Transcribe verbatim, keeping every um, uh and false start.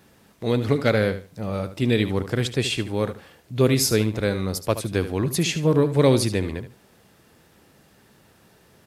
În momentul în care tinerii vor crește și vor dori să intre în spațiul de evoluție și vor, vor auzi de mine.